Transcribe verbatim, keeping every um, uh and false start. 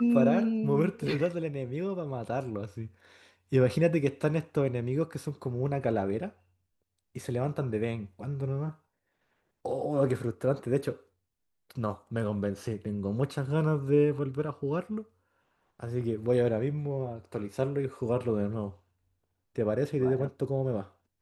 parar, Mm, moverte detrás del enemigo para matarlo así. Imagínate que están estos enemigos que son como una calavera y se levantan de vez en cuando nomás. Oh, qué frustrante. De hecho, no, me convencí. Tengo muchas ganas de volver a jugarlo. Así que voy ahora mismo a actualizarlo y jugarlo de nuevo. ¿Te parece? Y te bueno, cuento cómo me va.